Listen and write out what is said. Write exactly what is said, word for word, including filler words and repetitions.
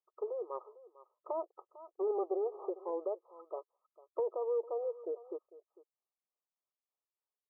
Климов, как немудрящий солдатишка, полковую комиссию чистить.